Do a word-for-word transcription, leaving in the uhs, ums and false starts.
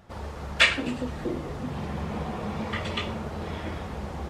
看着服务。